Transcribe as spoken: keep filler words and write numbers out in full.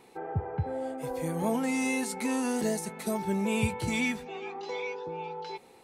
If you're only as good as the company keep,